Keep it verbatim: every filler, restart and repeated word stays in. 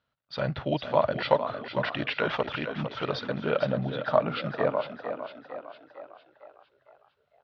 Sein Tod war ein Schock und steht stellvertretend für das Ende einer musikalischen Ära.